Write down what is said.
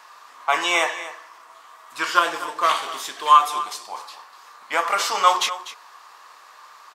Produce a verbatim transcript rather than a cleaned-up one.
Они держали в руках эту ситуацию, Господь. Я прошу, научи